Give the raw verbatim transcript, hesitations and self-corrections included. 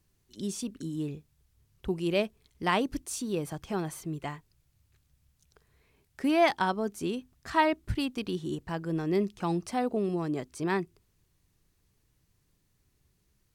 이십이일 독일의 라이프치히에서 태어났습니다. 그의 아버지 칼 프리드리히 바그너는 경찰 공무원이었지만